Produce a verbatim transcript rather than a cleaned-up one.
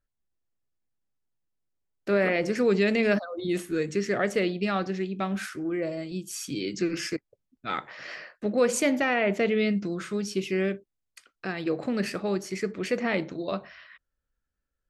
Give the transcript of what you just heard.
对，就是我觉得那个很有意思，就是而且一定要就是一帮熟人一起就是玩儿。不过现在在这边读书，其实呃有空的时候其实不是太多，